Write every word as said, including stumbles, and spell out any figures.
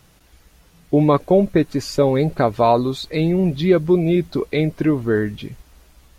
Uma competição em cavalos em um dia bonito entre o verde.